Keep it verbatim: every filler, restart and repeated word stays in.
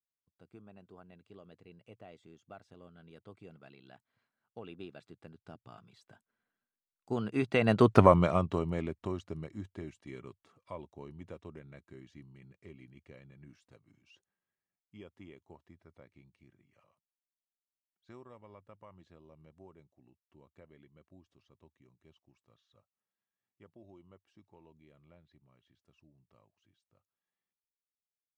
mutta kymmenentuhannen kilometrin etäisyys Barcelonan ja Tokion välillä oli viivästyttänyt tapaamista. Kun yhteinen tuttavamme antoi meille toistemme yhteystiedot, alkoi mitä todennäköisimmin elinikäinen ystävyys ja tie kohti tätäkin kirjaa. Seuraavalla tapaamisellamme vuoden kuluttua kävelimme puistossa Tokion keskustassa ja puhuimme psykologian länsimaisista suuntauksista